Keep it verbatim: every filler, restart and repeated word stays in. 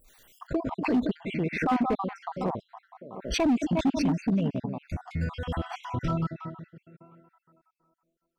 科普会议是双标操作，上面请听详细内容。